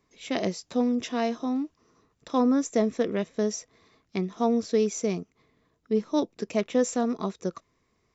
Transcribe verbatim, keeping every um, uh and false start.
such as Tung Chye Hong, Thomas Stamford Raffles and Hon Sui Sen. We hope to capture some of the